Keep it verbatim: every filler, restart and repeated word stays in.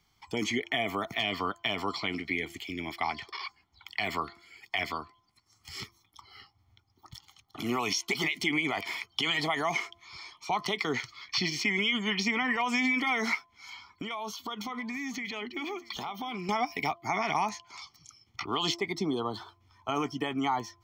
Don't you ever, ever, ever claim to be of the kingdom of God. Ever. Ever. You're really sticking it to me by giving it to my girl. Fuck, take her. She's deceiving you. You're deceiving her. You're all deceiving each other. You all spread fucking disease to each other, too. Have fun. Have at it. Have at it, Hoss. Really stick it to me there, bud. I look you dead in the eyes.